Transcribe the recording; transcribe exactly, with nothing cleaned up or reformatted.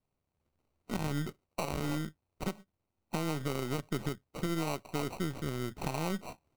And I, I was elected to two law courses in college.